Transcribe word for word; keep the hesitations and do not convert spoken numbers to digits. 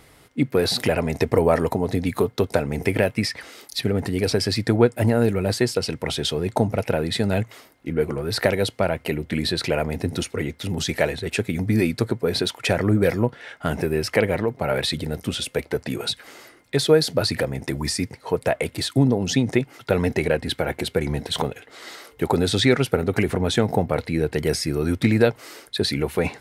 Y puedes claramente probarlo, como te indico, totalmente gratis. Simplemente llegas a ese sitio web, añádelo a las cestas, el proceso de compra tradicional, y luego lo descargas para que lo utilices claramente en tus proyectos musicales. De hecho, aquí hay un videito que puedes escucharlo y verlo antes de descargarlo para ver si llena tus expectativas. Eso es básicamente Wizit J X uno, un sinte totalmente gratis para que experimentes con él. Yo con eso cierro, esperando que la información compartida te haya sido de utilidad. Si así lo fue,